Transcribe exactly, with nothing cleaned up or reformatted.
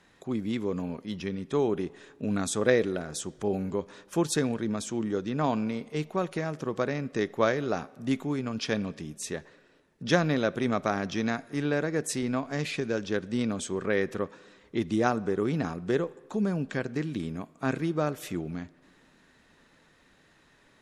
cui vivono i genitori, una sorella, suppongo, forse un rimasuglio di nonni e qualche altro parente qua e là di cui non c'è notizia. Già nella prima pagina il ragazzino esce dal giardino sul retro e di albero in albero, come un cardellino, arriva al fiume.